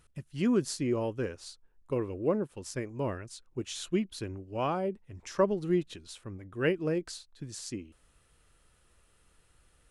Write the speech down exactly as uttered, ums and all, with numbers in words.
If you would see all this, go to the wonderful Saint Lawrence, which sweeps in wide and troubled reaches from the Great Lakes to the sea.